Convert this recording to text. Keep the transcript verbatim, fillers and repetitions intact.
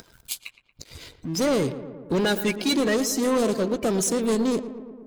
Je, unafikiri Rais Yoweri Kaguta Museveni